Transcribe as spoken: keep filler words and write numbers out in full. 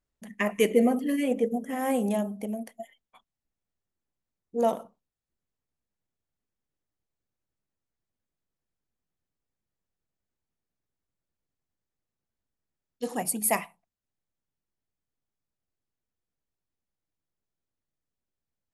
À, tiệc tiền mang thai, tiệc mang thai, nhầm, tiệc mang thai. Lộn. Sức khỏe sinh sản.